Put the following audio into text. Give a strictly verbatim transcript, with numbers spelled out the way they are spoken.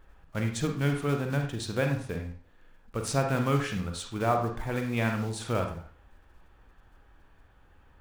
when he took no further notice of anything, but sat there motionless without repelling the animals further.